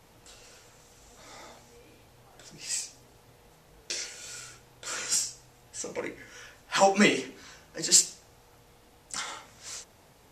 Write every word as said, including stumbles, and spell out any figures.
Please. Please. Somebody help me. I just...